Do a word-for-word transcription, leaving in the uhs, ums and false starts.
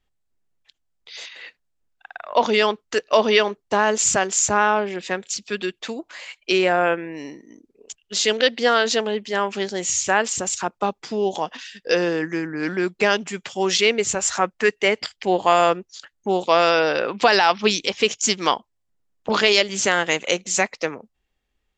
Orient- oriental, salsa, je fais un petit peu de tout. Et euh, j'aimerais bien, j'aimerais bien ouvrir une salle. Ça sera pas pour euh, le, le- le gain du projet, mais ça sera peut-être pour, euh, pour euh, voilà, oui, effectivement, pour réaliser un rêve, exactement.